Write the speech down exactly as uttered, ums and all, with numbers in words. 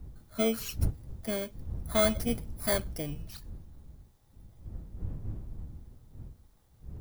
Host the Haunted Hampton.